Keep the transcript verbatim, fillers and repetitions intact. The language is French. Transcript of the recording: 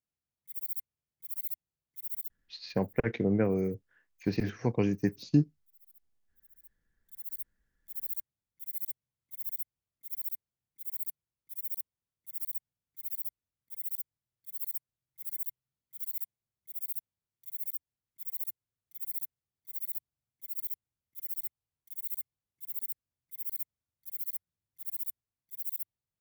C'est un plat que ma mère euh, faisait souvent quand j'étais petit.